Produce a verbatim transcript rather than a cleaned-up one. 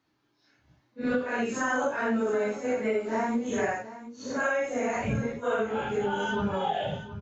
localizado al noroeste de Tánger, Irak. Su cabecera es el pueblo del mismo nombre.